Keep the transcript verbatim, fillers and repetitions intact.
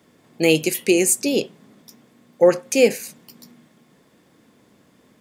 native P S D or T I F F.